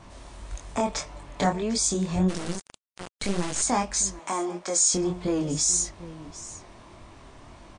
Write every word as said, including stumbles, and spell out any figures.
At W C Hendry to my sax and the city playlist.